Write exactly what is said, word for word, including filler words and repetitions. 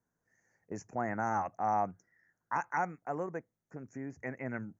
is playing out. Um, I, I'm a little bit confused, and, and I'm